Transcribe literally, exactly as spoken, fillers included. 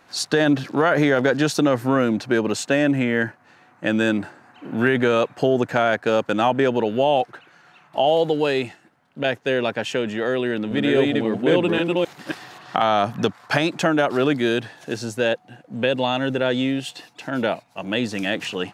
stand right here. I've got just enough room to be able to stand here and then rig up, pull the kayak up, and I'll be able to walk all the way back there like I showed you earlier in the video. We were building it. Uh, the paint turned out really good. This is that bed liner that I used. Turned out amazing, actually.